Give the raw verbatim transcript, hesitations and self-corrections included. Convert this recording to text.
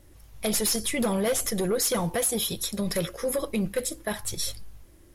Elle se situe dans l'est de l'océan Pacifique dont elle couvre une petite partie.